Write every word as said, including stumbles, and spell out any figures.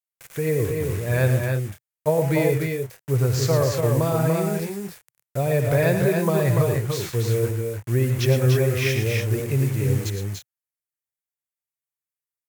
failing, and, albeit with a sorrowful mind, I abandoned my hopes for the regeneration of the Indians.